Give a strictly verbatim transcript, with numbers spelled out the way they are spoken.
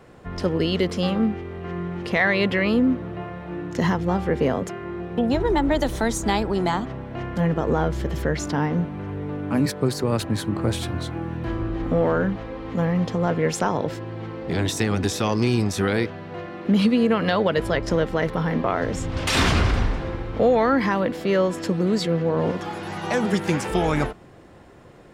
to lead a team, carry a dream, to have love revealed. You remember the first night we met? Learn about love for the first time. Aren't you supposed to ask me some questions? Or learn to love yourself. You understand what this all means, right? Maybe you don't know what it's like to live life behind bars. Or how it feels to lose your world. Everything's falling apart.